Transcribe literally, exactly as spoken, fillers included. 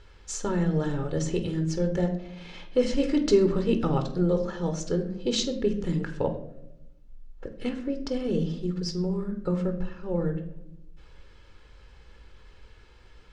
sigh aloud as he answered that if he could do what he ought in Little Helston, he should be thankful. But every day he was more overpowered.